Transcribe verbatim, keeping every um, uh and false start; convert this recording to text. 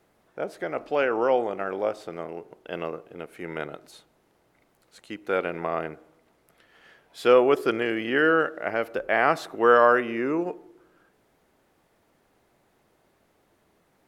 That's going to play a role in our lesson in a, in a few minutes. Let's keep that in mind. So with the new year, I have to ask, where are you